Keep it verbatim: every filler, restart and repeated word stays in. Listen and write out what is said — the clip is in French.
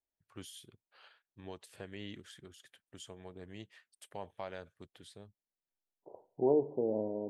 plus mode famille ou est-ce est-ce que tu es plus en mode ami? Si tu pourras me parler un peu de tout ça. Oui,